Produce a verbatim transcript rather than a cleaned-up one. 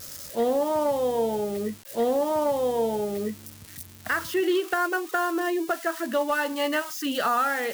Oh, oh. Actually, tamang-tama yung pagkakagawa niya ng C R.